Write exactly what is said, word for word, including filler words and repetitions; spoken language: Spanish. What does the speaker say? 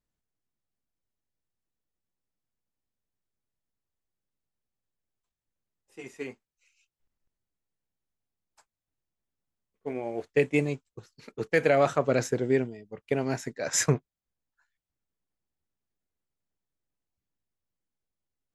Sí, sí. Como usted tiene, usted trabaja para servirme, ¿por qué no me hace caso?